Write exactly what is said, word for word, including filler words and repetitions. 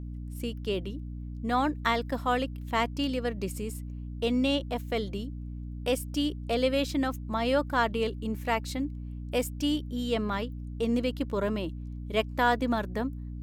(C K D), non alcoholic fatty liver disease (N A F L D), S T elevation of myocardial infarction (S T E M I) എന്നിവയ്ക്ക് പുറമേ രക്താതിമർദ്ദം,